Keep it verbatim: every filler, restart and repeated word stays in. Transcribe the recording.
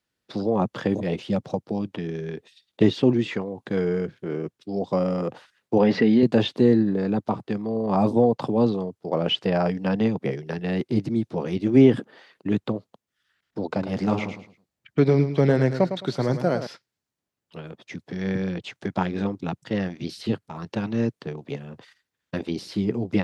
Pouvons après vérifier à propos de des solutions que, heu, pour, heu, pour essayer d'acheter l l'appartement avant trois ans, pour l'acheter à une année ou bien une année et demie pour réduire le temps, pour gagner de l'argent. Tu peux don donner un exemple parce que ça m'intéresse? Heu, tu peux tu peux par exemple après investir par internet, heu, ou bien investir ou bien